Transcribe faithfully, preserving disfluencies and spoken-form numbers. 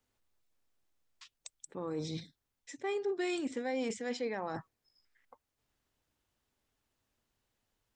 Pode. Você tá indo bem, você vai, você vai chegar lá.